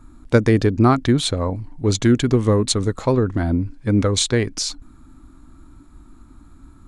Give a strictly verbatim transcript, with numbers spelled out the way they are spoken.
That they did not do so was due to the votes of the colored men in those states.